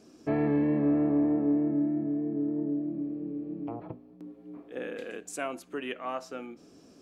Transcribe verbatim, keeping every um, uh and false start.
It sounds pretty awesome.